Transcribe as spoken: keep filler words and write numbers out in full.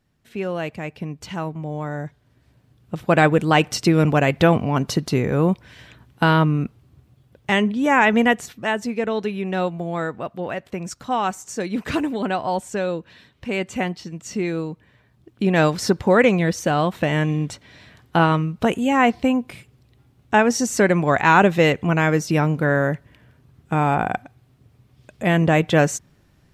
feel like I can tell more of what I would like to do and what I don't want to do. Um, and yeah, I mean, it's, as you get older, you know more what, what things cost. So you kind of want to also pay attention to, you know, supporting yourself. And, um, but yeah, I think I was just sort of more out of it when I was younger. Uh, and I just,